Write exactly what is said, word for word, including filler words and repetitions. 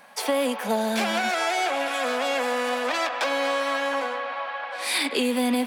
fake love. Even if